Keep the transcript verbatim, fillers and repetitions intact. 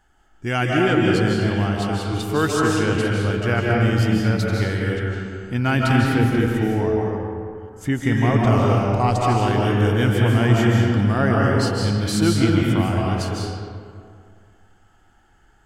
The idea of this anti-license was first suggested by Japanese investigators in nineteen fifty-four. Fukimoto postulated that inflammation of the glomerulus in Masugi nephritis